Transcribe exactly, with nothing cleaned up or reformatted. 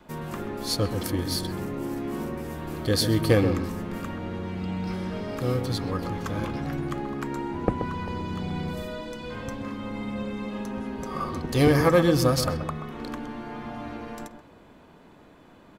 So confused. Guess we can... No, it doesn't work like that. Oh, damn it, how did I do this last time?